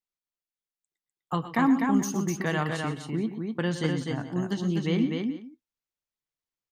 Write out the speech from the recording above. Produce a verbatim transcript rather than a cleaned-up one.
El camp on s'ubicarà el circuit presenta un desnivell